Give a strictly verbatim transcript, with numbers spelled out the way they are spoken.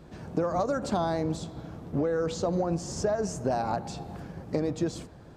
There are other times where someone says that and it just